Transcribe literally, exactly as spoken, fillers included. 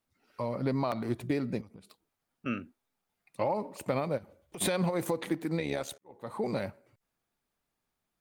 Ja, eller mallutbildning. Mm. Ja, spännande. Och sen har vi fått lite nya språkversioner.